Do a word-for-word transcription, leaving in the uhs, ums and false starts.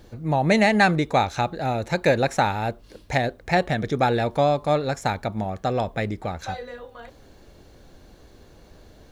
หมอไม่แนะนำดีกว่าครับเอ่อถ้าเกิดรักษาแพทย์แพทย์แผนปัจจุบันแล้วก็ก็รักษากับหมอตลอดไปดีกว่าครับ